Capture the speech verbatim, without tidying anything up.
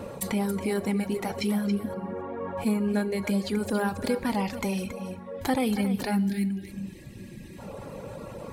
de audio de meditación en donde te ayudo a prepararte para ir entrando en un